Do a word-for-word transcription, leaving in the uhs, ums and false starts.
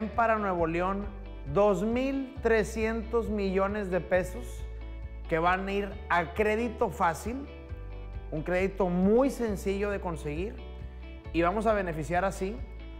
para Nuevo León dos mil trescientos millones de pesos que van a ir a crédito fácil, un crédito muy sencillo de conseguir, y vamos a beneficiar así